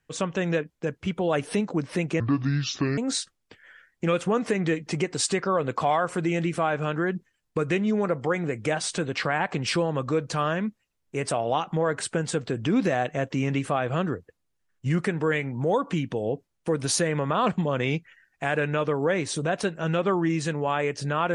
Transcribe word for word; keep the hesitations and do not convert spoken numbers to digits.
something that, that people, I think, would think into these things. You know, it's one thing to, to get the sticker on the car for the Indy five hundred, but then you want to bring the guests to the track and show them a good time. It's a lot more expensive to do that at the Indy five hundred. You can bring more people for the same amount of money at another race. So that's an, another reason why it's not